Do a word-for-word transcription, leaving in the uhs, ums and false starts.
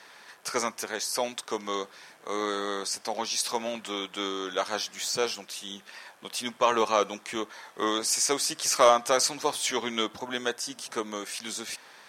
très intéressante, comme euh, euh, cet enregistrement de, de La Rage du Sage dont il, dont il nous parlera. Donc euh, c'est ça aussi qui sera intéressant de voir sur une problématique comme euh, philosophie